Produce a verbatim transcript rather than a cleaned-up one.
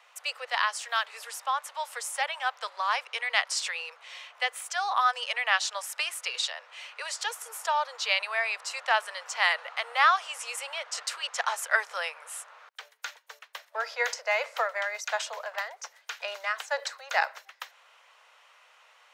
Speak with the astronaut who's responsible for setting up the live internet stream that's still on the International Space Station. It was just installed in January of two thousand ten, and now he's using it to tweet to us Earthlings. We're here today for a very special event, a NASA Tweet Up.